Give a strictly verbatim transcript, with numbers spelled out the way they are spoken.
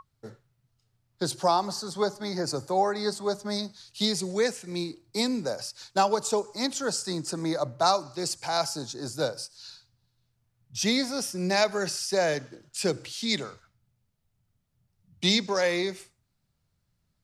His promise is with me. His authority is with me. He's with me in this. Now, what's so interesting to me about this passage is this. Jesus never said to Peter, be brave,